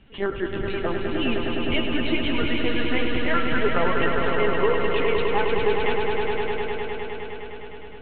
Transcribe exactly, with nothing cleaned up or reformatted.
Character to be a lead, in particular because it makes character development and growth and change happen.